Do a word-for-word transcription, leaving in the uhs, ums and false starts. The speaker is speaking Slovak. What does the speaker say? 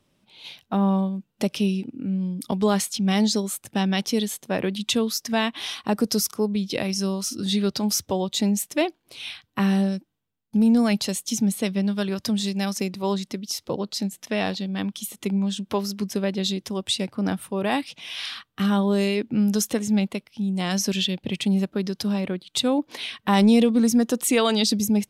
o takej m, oblasti manželstva, materstva, rodičovstva, ako to sklobiť aj so životom v spoločenstve. A v minulej časti sme sa aj venovali o tom, že naozaj je dôležité byť v spoločenstve a že mamky sa tak môžu povzbudzovať a že je to lepšie ako na fórach. Ale dostali sme aj taký názor, že prečo nezapojiť do toho aj rodičov. A nerobili sme to cieľene, že by sme